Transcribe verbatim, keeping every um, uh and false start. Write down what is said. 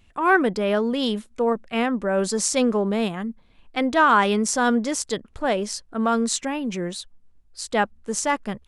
Armadale leave Thorpe Ambrose a single man, and die in some distant place among strangers. Step the second.